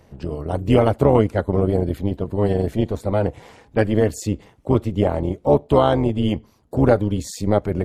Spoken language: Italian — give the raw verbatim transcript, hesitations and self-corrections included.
l'addio alla Troika, come lo viene definito, come viene definito stamane da diversi quotidiani. Otto anni di cura durissima per le